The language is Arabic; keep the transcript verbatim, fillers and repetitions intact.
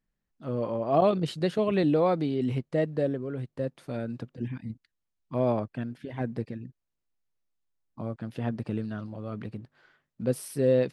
اه اه اه، مش ده شغل اللي هو بي... الهتات ده اللي بيقولوا هتات فانت بتلحق ايه؟ اه كان في حد كلم اه كان في حد كلمني عن الموضوع قبل كده. بس